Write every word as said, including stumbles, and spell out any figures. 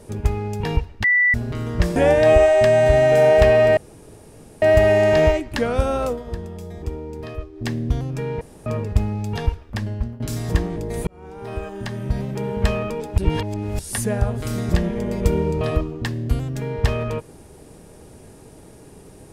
Self